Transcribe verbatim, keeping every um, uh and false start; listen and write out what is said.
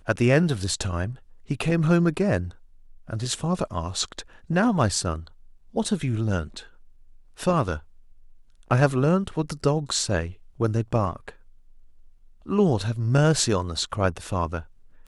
At the end of this time he came home again, and his father asked, "Now, my son, what have you learnt?" "Father, I have learnt what the dogs say when they bark." "Lord, have mercy on us," cried the father.